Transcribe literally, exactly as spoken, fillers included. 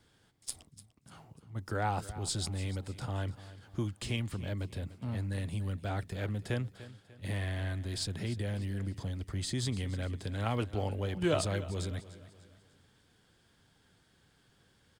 McGrath was his name at the time, who came from Edmonton. Mm. And then he went back to Edmonton, and they said, hey, Dan, you're going to be playing the preseason game in Edmonton. And I was blown away because yeah. I wasn't